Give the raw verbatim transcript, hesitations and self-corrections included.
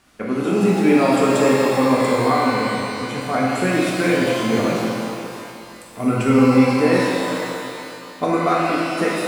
Yeah, but there's nothing to be also take off on auto landing, which I find pretty strange, to be honest, on a drone these days. On the back it takes